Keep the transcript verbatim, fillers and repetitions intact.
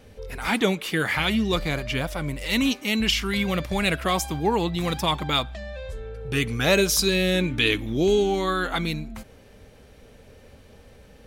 And I don't care how you look at it, Jeff. I mean, any industry you want to point at across the world, you want to talk about big medicine, big war. I mean,